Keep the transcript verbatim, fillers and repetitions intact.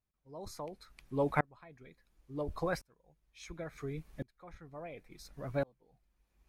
Low salt, low carbohydrate, low cholesterol, sugar-free and kosher varieties are available.